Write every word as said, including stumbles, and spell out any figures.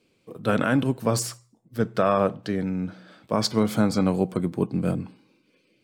Dein Eindruck, was wird da den Basketballfans in Europa geboten werden?